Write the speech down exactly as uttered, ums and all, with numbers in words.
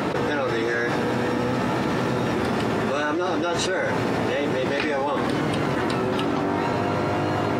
penalty here. But I'm not, I'm not sure. Maybe, maybe I won't.